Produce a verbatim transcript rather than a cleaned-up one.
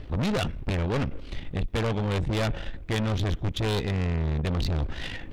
comida, pero bueno, espero, como decía, que no se escuche eh, demasiado.